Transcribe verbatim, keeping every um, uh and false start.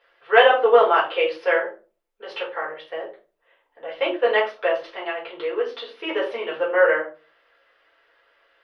I've read up the Wilmot case, sir, Mister Carter said, and I think the next best thing I can do is to see the scene of the murder.